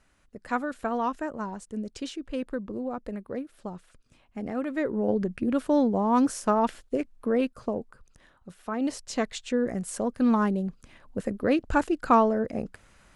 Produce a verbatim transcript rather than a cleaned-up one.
The cover fell off at last, and the tissue paper blew up in a great fluff, and out of it rolled a beautiful, long, soft, thick gray cloak of finest texture and silken lining, with a great puffy collar and